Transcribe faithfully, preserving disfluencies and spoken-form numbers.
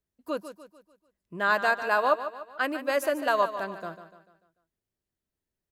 नादाक लावप आनी वेसन लावप तांकां.